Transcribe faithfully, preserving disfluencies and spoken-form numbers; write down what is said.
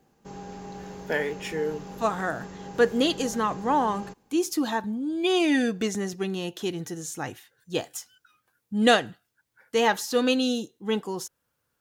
Very true. For her. But Nate is not wrong. These two have no business bringing a kid into this life yet. None. They have so many wrinkles.